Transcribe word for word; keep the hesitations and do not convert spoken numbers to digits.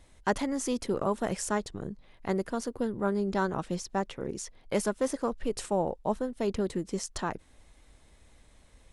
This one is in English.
A tendency to overexcitement and the consequent running down of his batteries is a physical pitfall often fatal to this type.